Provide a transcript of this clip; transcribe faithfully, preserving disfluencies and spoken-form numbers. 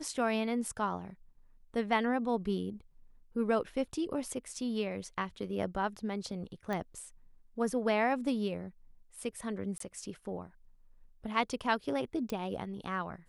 historian and scholar, the Venerable Bede, who wrote fifty or sixty years after the above-mentioned eclipse, was aware of the year six hundred sixty-four, but had to calculate the day and the hour.